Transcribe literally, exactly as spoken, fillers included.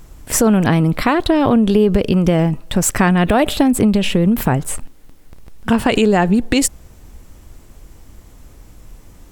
Sohn und einen Kater und lebe in der Toskana Deutschlands in der schönen Pfalz. Raffaela, wie bist